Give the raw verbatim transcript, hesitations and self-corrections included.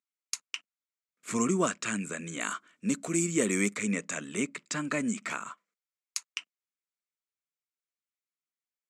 Bũrũri wa Tanzania nĩ kũrĩ iria rĩũĩkaine ta Lake Tanganyika.